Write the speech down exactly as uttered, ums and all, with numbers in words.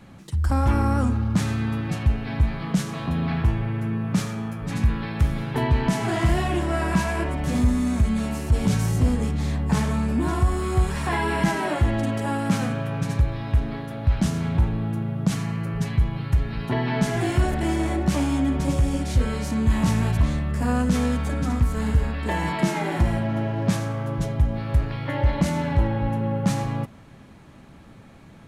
to call. Where do I begin if it's silly? I don't know how to talk. You've been painting pictures and I've colored them over black and red.